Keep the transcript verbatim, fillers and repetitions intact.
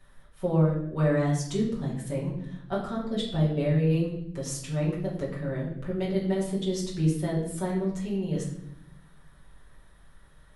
For whereas duplexing, accomplished by varying the strength of the current, permitted messages to be sent simultaneously.